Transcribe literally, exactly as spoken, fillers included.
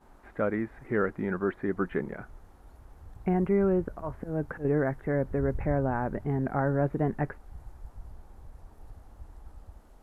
studies here at the University of Virginia. Andrew is also a co-director of the Repair Lab and our resident expert